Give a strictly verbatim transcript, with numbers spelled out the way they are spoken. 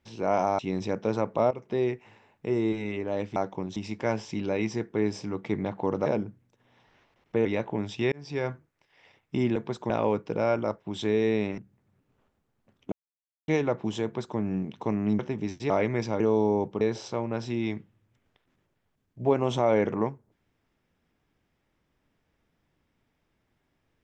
la ciencia, toda esa parte, eh, la, de la con física, sí la hice, pues lo que me acordaba, pero había conciencia, y luego pues con la otra la puse, que la puse pues con, con inteligencia artificial y me salió, pero pues aún así, bueno saberlo.